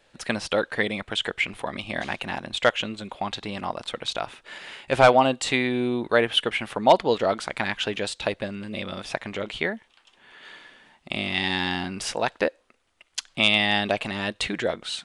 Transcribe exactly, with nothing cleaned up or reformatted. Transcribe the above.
It's going to start creating a prescription for me here, and I can add instructions and quantity and all that sort of stuff. If I wanted to write a prescription for multiple drugs, I can actually just type in the name of a second drug here and select it, and I can add two drugs.